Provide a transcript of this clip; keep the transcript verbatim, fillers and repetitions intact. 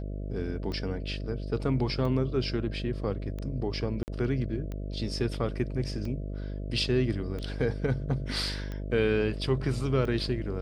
e, boşanan kişiler. Zaten boşananları da şöyle bir şeyi fark ettim. Boşandıkları gibi cinsiyet fark etmeksizin bir şeye giriyorlar. E, çok hızlı bir arayışa giriyorlar.